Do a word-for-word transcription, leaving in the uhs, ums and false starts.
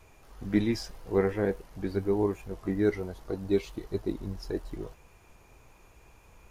Тбилиси выражает безоговорочную приверженность поддержке этой инициативы.